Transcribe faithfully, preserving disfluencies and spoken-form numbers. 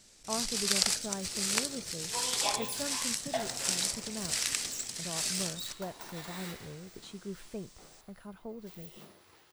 Arthur began to cry so nervously that some considerate friend took him out, and Aunt Mirth wept so violently that she grew faint and caught hold of me.